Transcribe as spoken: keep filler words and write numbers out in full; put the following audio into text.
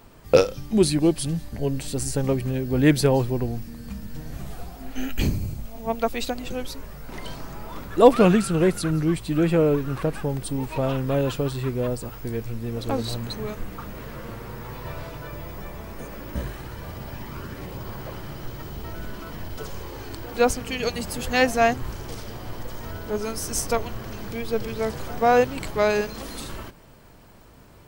äh, muss ich rülpsen. Und das ist dann, glaube ich, eine Überlebensherausforderung. Warum darf ich da nicht rülpsen? Lauf nach links und rechts, um durch die Löcher in die Plattform zu fallen, weil das scheußliche Gas. Ach, wir werden schon sehen, was wir machen müssen. Cool. Du darfst natürlich auch nicht zu schnell sein. Weil sonst ist da unten ein böser, böser Qualm, Qualm.